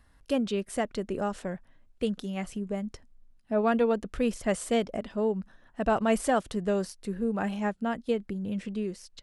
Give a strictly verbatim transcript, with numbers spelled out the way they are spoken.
Genji accepted the offer, thinking as he went, "I wonder what the priest has said at home about myself to those to whom I have not yet been introduced."